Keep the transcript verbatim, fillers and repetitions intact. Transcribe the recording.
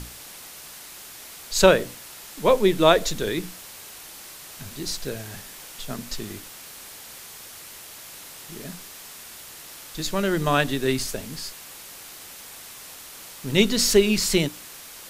So, what we'd like to do, I'll just uh, jump to here. Just want to remind you these things. We need to see sin